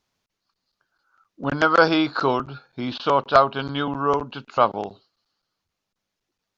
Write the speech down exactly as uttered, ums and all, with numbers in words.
Whenever he could, he sought out a new road to travel.